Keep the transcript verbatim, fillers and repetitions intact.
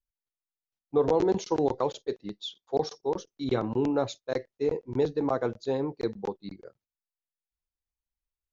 Normalment són locals petits, foscos i amb un aspecte més de magatzem que botiga.